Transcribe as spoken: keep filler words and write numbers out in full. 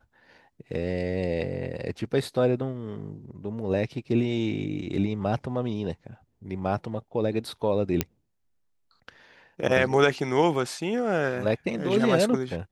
É, é tipo a história de um, de um moleque que ele, ele mata uma menina, cara. Ele mata uma colega de escola dele. É Mas o moleque novo assim ou é, moleque tem é já doze mais anos, quando. cara.